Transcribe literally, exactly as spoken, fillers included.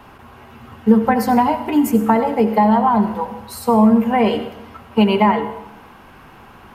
Los personajes principales de cada bando son Rey, Gral.